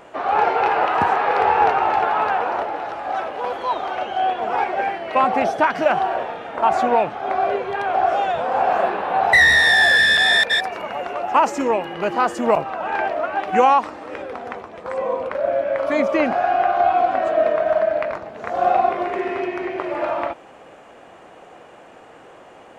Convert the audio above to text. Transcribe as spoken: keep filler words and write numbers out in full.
Advantage tackler. Hasturov. Hasturov, but Hasturov. You are fifteen.